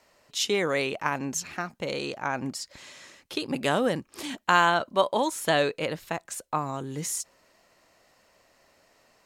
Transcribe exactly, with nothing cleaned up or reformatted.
cheery and happy and keep me going. Uh, but also it affects our listeners.